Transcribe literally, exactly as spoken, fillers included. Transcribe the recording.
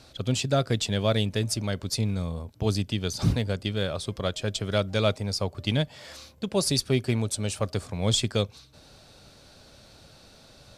Și atunci și dacă cineva are intenții mai puțin pozitive sau negative asupra ceea ce vrea de la tine sau cu tine, tu poți să-i spui că îi mulțumești foarte frumos și că